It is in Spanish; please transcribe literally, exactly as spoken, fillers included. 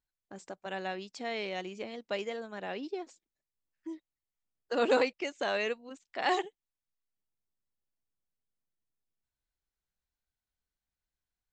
Hasta para la bicha de Alicia en el País de las Maravillas. Solo hay que saber buscar.